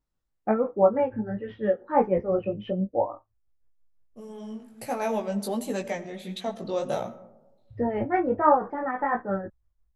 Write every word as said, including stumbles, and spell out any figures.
而国内可能就是快节奏的这种生活。嗯，看来我们总体的感觉是差不多的。对，那你到加拿大的